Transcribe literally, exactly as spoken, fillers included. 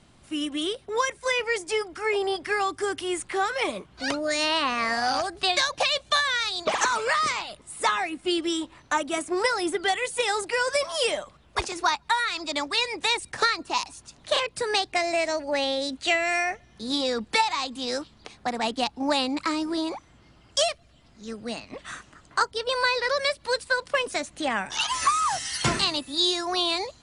Phoebe, what flavors do Greenie Girl cookies come in? Well, there's... Okay, fine! All right! Sorry, Phoebe. I guess Millie's a better sales girl than you. Which is why I'm gonna win this contest. Care to make a little wager? You bet I do. What do I get when I win? If you win, I'll give you my Little Miss Bootsville Princess tiara. And if you win?